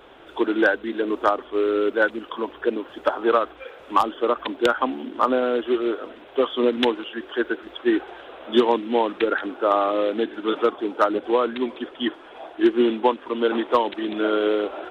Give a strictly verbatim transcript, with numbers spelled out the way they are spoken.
كل اللاعبين، لانه تعرف اللاعبين كلهم كانوا في تحضيرات مع الفرق نتاعهم. انا بيرسونيل مو جو سوي تري ساتيسفي دي روندمون البارح نتاع نادي البزرتي نتاع الاتوال. اليوم كيف كيف جي في اون بون بروميير ميتون بين